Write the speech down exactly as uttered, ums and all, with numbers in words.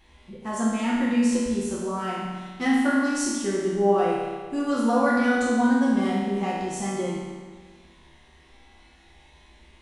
as a man produced a piece of line and firmly secured the boy, who was lowered down to one of the men who had descended.